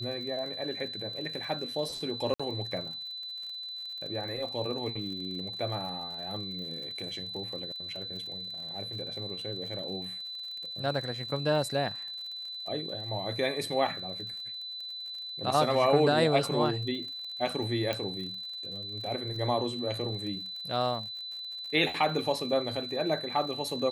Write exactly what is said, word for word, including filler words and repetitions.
يعني قال الحته ده، قال لك الحد الفاصل يقرره المجتمع. طب يعني ايه يقرره المجتمع يا عم كلاشينكوف ولا مش عارف اسمه ايه؟ عارف انت الاسامي الروسيه بيبقى اخرها اوف. لا ده كلاشينكوف ده سلاح. ايوه يعني ما هو يعني اسمه واحد على فكره، بس انا بقول أيوة اخره في اخره في اخره في تمام. انت عارف ان الجماعه الروس بيبقى اخرهم في. اه ايه الحد الفاصل ده يا ابن خالتي؟ قال لك الحد الفاصل ده